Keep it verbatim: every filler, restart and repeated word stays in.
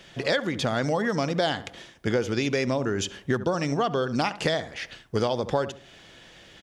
Every time or your money back. Because with eBay Motors, you're burning rubber, not cash. With all the parts